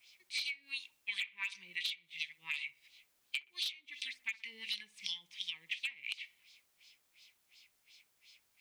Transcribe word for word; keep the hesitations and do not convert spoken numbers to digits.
Since you have made a change in your life, it will change your perspective in a small to large way.